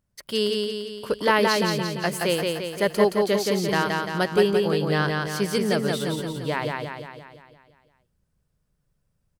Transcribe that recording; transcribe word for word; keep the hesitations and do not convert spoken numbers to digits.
Ski ꯈꯨꯠꯂꯥꯏꯁꯤꯡ ꯑꯁꯤ ꯆꯠꯊꯣꯛ ꯆꯠꯁꯤꯟꯗ ꯃꯇꯦꯡ ꯑꯣꯏꯅ ꯁꯤꯖꯤꯟꯅꯕꯁꯨ ꯌꯥꯏ꯫